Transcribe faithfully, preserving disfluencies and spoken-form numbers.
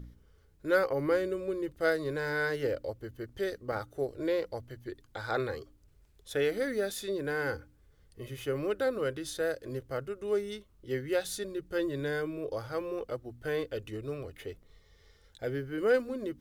na ɔman no mu nipa nyinaa yɛ ɔpepepe baako ne ɔpepe ahanan. Sɛ yɛhwɛ wiase nyinaa, nhwehwɛmu da no adi sɛ nipa dodoɔ yi yɛ wiase nipa nyinaa mu ɔha mu abupɛn aduonu nwɔtwe. Abibiman mu nipa